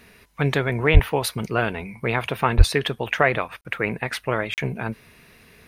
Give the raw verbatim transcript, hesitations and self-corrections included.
When doing reinforcement learning, we have to find a suitable trade-off between exploration and